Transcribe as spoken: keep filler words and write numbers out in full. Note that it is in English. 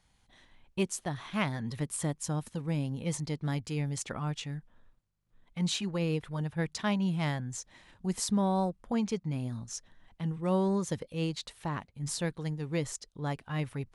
"It's the hand that sets off the ring, isn't it, my dear Mister Archer?" And she waved one of her tiny hands with small pointed nails and rolls of aged fat encircling the wrist like ivory